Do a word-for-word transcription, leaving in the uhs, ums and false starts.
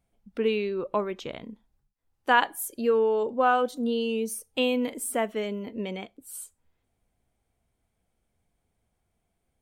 Blue Origin. That's your world news in seven minutes.